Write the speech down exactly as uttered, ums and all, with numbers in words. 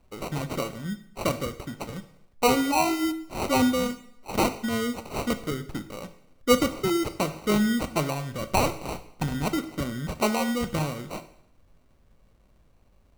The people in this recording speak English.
my cousin, Santa Peter, a long, slender, hot-nosed, slippery Peter, with a series of fins along the back and another fin along the nose.